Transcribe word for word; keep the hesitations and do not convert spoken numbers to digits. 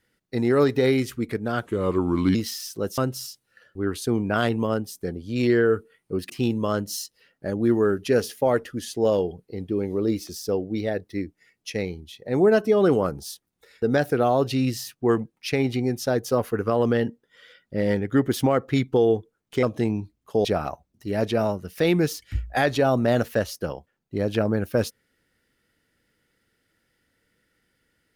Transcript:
In the early days, we could knock out a release, let's months. We were soon nine months, then a year. It was eighteen months, and we were just far too slow in doing releases. So we had to change. And we're not the only ones. The methodologies were changing inside software development, and a group of smart people came up with something called Agile. The Agile, the famous Agile Manifesto. The Agile Manifesto.